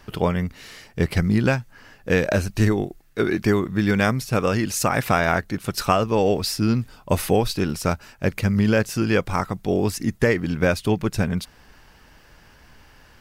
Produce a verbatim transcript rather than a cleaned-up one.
dronning Camilla. Altså det er jo Det ville jo nærmest have været helt sci-fi-agtigt for tredive år siden at forestille sig, at Camilla, tidligere Parker Bowles, i dag ville være Storbritanniens.